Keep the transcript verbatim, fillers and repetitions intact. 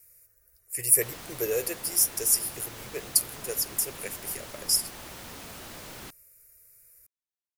Für die Verliebten bedeutet dies, dass sich ihre Liebe in Zukunft als unzerbrechlich erweist.